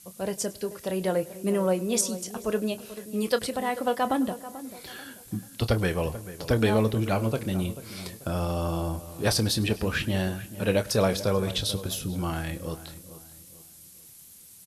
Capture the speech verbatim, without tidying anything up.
receptu, který dali minulý měsíc a podobně. Mně to připadá jako velká banda. To tak bývalo. To tak bývalo, to už dávno tak není. Uh, já si myslím, že plošně redakce lifestyleových časopisů mají od